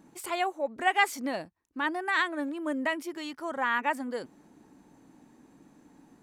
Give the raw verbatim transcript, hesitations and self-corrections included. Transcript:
सायाव हब्रागासिनो मानोना आं नोंनि मोनदांथि गैयैखौ रागा जोंदों।